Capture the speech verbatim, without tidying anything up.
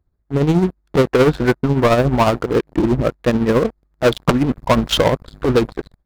Many letters written by Margaret during her tenure as Queen Consort still exist.